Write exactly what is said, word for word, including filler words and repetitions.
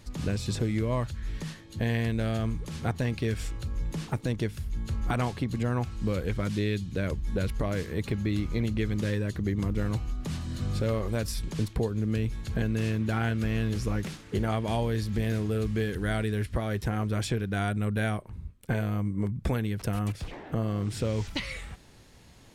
that's just who you are. And um, I think if I think if I don't keep a journal, but if I did, that that's probably, it could be any given day, that could be my journal. So that's important to me. And then dying, man, is like, you know, I've always been a little bit rowdy. There's probably times I should have died, no doubt. Um, plenty of times. Um, so